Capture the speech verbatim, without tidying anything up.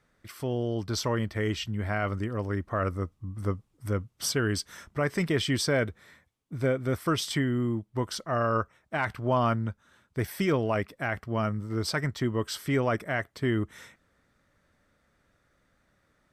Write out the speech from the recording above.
full disorientation you have in the early part of the the the series. But I think, as you said, the the first two books are Act One. They feel like Act One. The second two books feel like Act Two.